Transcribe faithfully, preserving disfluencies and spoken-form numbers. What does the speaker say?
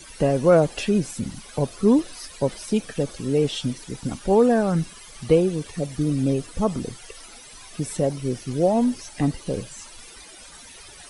there were treason or proofs of secret relations with Napoleon, they would have been made public, he said with warmth and haste.